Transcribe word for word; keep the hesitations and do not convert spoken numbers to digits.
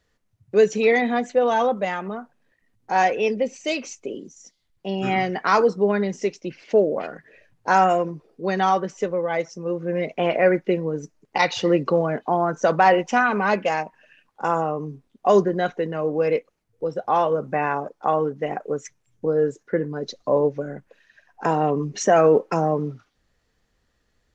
was here in Huntsville, Alabama, uh, in the sixties. And mm-hmm. I was born in sixty-four, um, when all the civil rights movement and everything was actually going on. So by the time I got um, old enough to know what it was all about, all of that was was pretty much over. Um, so um,